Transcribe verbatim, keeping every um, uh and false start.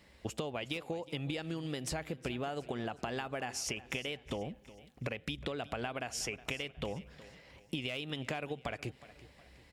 Gustavo Vallejo, envíame un mensaje privado con la palabra secreto. Repito, la palabra secreto. Y de ahí me encargo para que